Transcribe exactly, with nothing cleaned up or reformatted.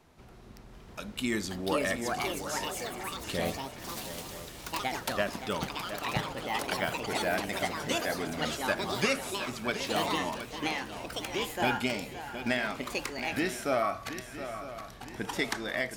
A Gears of War expert. Okay. That's dope. That's dope. I gotta put that. I gotta put that. I think I'm gonna put that with me. This is what y'all want. Now, this uh, the game. Now, this uh, this uh, particular expert.